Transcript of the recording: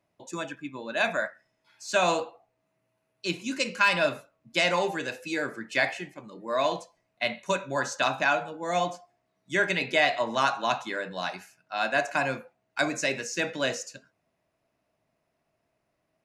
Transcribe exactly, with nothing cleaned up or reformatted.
two hundred people, whatever. So if you can kind of get over the fear of rejection from the world and put more stuff out in the world, you're going to get a lot luckier in life. Uh, that's kind of, I would say, the simplest